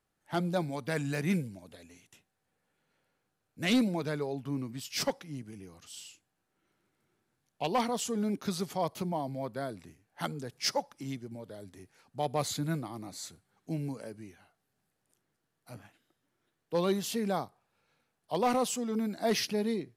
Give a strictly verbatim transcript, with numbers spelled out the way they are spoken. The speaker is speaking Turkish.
hem de modellerin modeliydi. Neyin modeli olduğunu biz çok iyi biliyoruz. Allah Resulü'nün kızı Fatıma modeldi. Hem de çok iyi bir modeldi. Babasının anası Ummu Ebiha. Evet. Dolayısıyla Allah Resulü'nün eşleri